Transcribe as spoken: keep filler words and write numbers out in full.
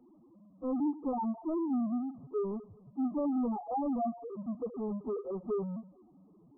Every time someone reads this, people who are all lost and disappointed again.